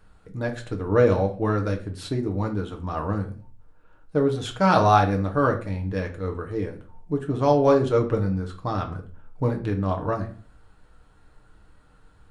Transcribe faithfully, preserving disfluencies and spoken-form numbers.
next to the rail where they could see the windows of my room. There was a skylight in the hurricane deck overhead, which was always open in this climate when it did not rain.